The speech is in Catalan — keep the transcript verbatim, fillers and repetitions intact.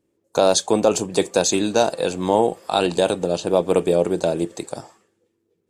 Cadascun dels objectes Hilda es mou al llarg de la seva pròpia òrbita el·líptica.